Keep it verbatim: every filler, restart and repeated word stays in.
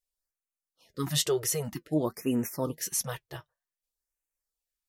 De förstod sig inte på kvinnfolks smärta.